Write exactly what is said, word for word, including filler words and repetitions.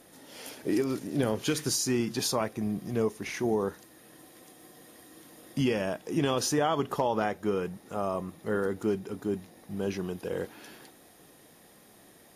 You know, just to see, just so I can know for sure. Yeah, you know, see, I would call that good, um, or a good, a good measurement there.